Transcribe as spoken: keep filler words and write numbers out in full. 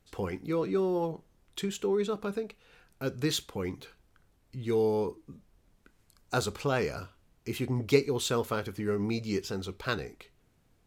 point, you're you're two stories up, I think. At this point, you're, as a player, if you can get yourself out of your immediate sense of panic,